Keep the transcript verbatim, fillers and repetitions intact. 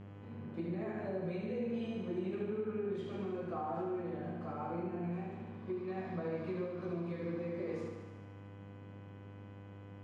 പിന്നെ മെയിൻലി എനിക്ക് ഈ വലിയൊരു ഇഷ്ടം നമ്മൾ കാറ് വഴിയാണ്. കാറിൽ നിന്ന് അങ്ങനെ പിന്നെ ബൈക്കിലോട്ട് നോക്കിയപ്പോഴത്തേക്ക്